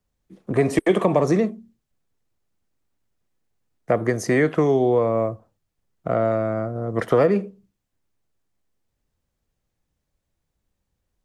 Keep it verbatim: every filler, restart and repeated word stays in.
جنسيته كان برازيلي؟ طب جنسيته آه آه برتغالي؟